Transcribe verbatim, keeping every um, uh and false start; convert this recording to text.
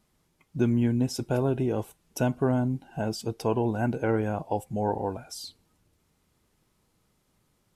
The municipality of Tamparan has a total land area of more or less.